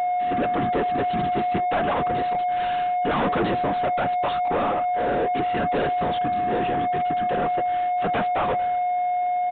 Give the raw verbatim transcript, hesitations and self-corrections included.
C'est de la politesse, c'est de la civilité, c'est pas de la reconnaissance. La reconnaissance, ça passe par quoi? euh, Et c'est intéressant ce que disait Jérémy Pelletier tout à l'heure, ça, ça passe par